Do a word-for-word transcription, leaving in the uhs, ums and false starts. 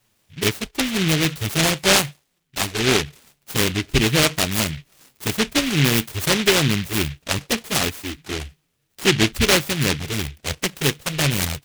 내 소통 능력을 개선할 거야 라고 제 목표를 세웠다면 제 소통 능력이 개선되었는지 어떻게 알 수 있고 그 목표 달성 여부를 어떻게 판단해야 할까?